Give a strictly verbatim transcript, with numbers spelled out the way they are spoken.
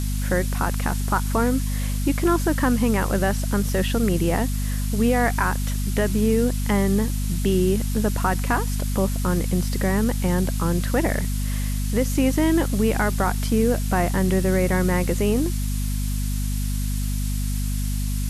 preferred podcast platform. You can also come hang out with us on social media. We are at W N B the podcast, both on Instagram and on Twitter. This season, we are brought to you by Under the Radar magazine.